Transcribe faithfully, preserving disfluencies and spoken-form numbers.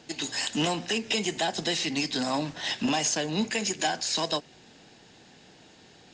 Não tem candidato definido, não, mas sai um candidato só da